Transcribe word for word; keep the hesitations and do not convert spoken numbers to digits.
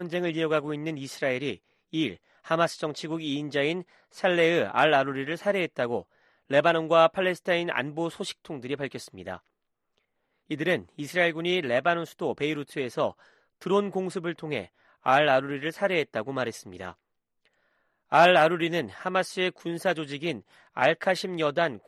전쟁을 이어가고 있는 이스라엘이 이일 하마스 정치국 이 인자인 살레흐 알 아루리를 살해했다고 레바논과 팔레스타인 안보 소식통들이 밝혔습니다. 이들은 이스라엘군이 레바논 수도 베이루트에서 드론 공습을 통해 알 아루리를 살해했다고 말했습니다. 알 아루리는 하마스의 군사 조직인 알카심 여단